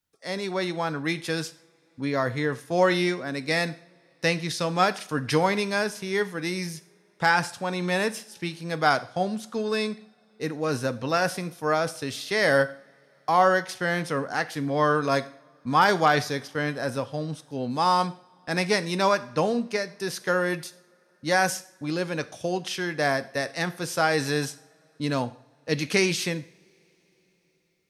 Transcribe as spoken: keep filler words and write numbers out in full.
Any way you want to reach us, we are here for you. And again, thank you so much for joining us here for these past twenty minutes speaking about homeschooling. It was a blessing for us to share our experience, or actually more like my wife's experience as a homeschool mom. And again, you know what? Don't get discouraged. Yes, we live in a culture that that emphasizes, you know, education,